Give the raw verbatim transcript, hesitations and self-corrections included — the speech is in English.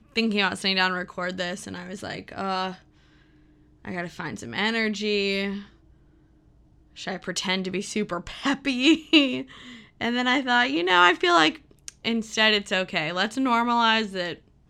thinking about sitting down and record this, and I was like, uh, I gotta find some energy. Should I pretend to be super peppy? And then I thought, you know, I feel like instead it's okay. Let's normalize that